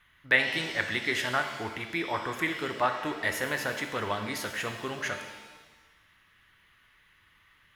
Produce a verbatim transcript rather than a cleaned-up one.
Banking ऍप्लिकेशनाक OTP autofill करपाक तूं एसएमएसाची परवानगी सक्षम करूंक शकता.